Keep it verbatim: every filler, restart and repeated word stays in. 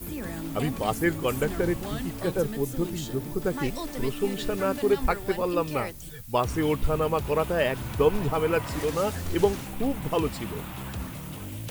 আমি বাসের কন্ডাক্টরের টিকিট কাটার পদ্ধতির দক্ষতাকে প্রশংসা না করে থাকতে পারলাম না। বাসে ওঠা নামা করাটা একদম ঝামেলা ছিল না এবং খুব ভালো ছিল।